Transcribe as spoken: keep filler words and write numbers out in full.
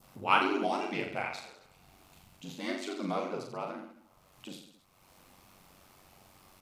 Why do you want to be a pastor? Just answer the motives, brother. Just